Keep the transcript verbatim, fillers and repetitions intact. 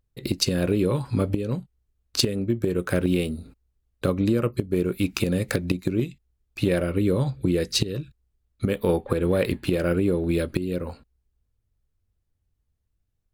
I ceng aryo mabino ceng bibedo ka ryeny dok lyeto bibedo I kine ka digri pyeraryo wi acel me o kwede wa I pyeraryo wi abiro.